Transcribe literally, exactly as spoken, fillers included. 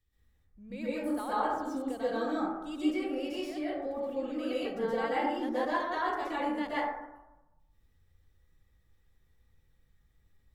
में उस साथ महसूस करा ना कि जे मेरी शेयर पोर्टफोलियो ने बजारै गी लगातार चाढ़ी दित्ता ऐ।